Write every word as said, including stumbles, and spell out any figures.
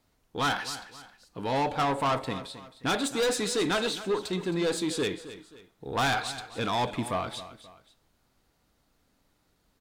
Last of all Power five teams. Not just the S E C, not just fourteenth in the S E C. Last in all P fives.